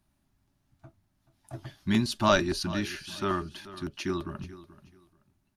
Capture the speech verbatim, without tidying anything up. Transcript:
Mince pie is a dish served to children.